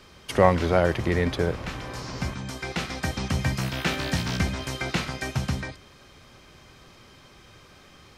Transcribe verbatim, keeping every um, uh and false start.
Strong desire to get into it.